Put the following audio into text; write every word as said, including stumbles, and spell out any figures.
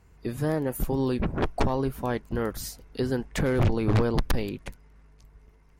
Even a fully qualified nurse isn't terribly well paid.